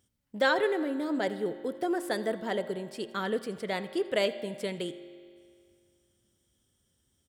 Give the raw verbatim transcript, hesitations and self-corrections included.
దారుణమైన మరియు ఉత్తమ సందర్భాల గురించి ఆలోచించడానికి ప్రయత్నించండి.